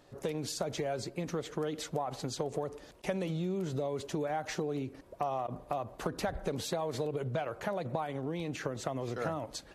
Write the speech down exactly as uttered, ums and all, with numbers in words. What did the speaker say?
Things such as interest rate swaps and so forth, can they use those to actually uh, uh, protect themselves a little bit better, kind of like buying reinsurance on those sure. accounts?